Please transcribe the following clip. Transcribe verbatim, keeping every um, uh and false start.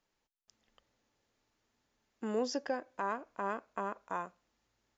музыка а а а а